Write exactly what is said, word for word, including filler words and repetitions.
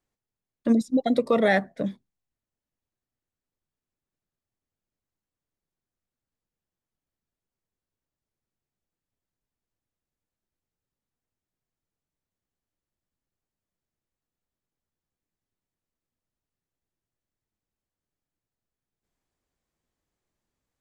Non mi sembra tanto corretto.